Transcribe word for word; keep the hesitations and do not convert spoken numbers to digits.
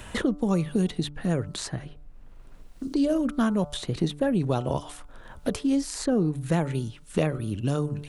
The little boy heard his parents say, "The old man opposite is very well off, but he is so very, very lonely."